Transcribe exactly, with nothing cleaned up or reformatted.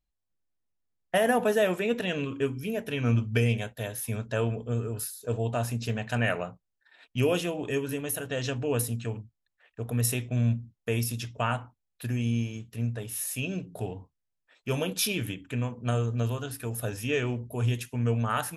É, não, pois é, eu venho treinando, eu vinha treinando bem até assim, até eu, eu, eu eu voltar a sentir a minha canela. E hoje eu, eu usei uma estratégia boa, assim, que eu, eu comecei com um pace de quatro e trinta e cinco e eu mantive, porque no- na- nas outras que eu fazia, eu corria, tipo, o meu máximo